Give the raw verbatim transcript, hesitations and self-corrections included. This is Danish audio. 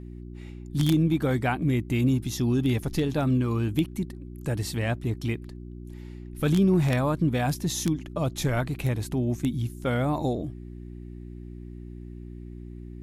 Lige inden vi går i gang med denne episode, vil jeg fortælle dig om noget vigtigt, der desværre bliver glemt. For lige nu hærger den værste sult- og tørkekatastrofe i fyrre år.